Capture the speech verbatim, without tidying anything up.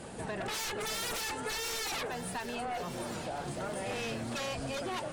pero pensamiento, eh, que ella